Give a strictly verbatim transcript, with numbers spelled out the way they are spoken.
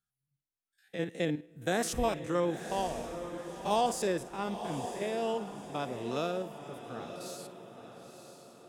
And, and that's what drove Paul. Paul says, I'm compelled by the love of Christ.